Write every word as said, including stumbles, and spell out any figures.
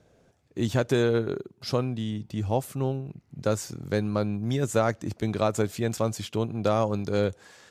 Ich hatte schon die die Hoffnung, dass wenn man mir sagt, ich bin gerade seit vierundzwanzig Stunden da und äh,